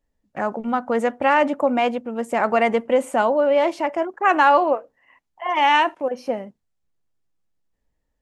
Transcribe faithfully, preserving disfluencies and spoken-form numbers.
É alguma coisa pra, de comédia pra você. Agora, depressão, eu ia achar que era um canal. É, poxa.